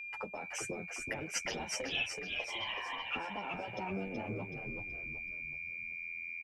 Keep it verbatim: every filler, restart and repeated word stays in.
gewachsen, ganz klassisch, aber aber dann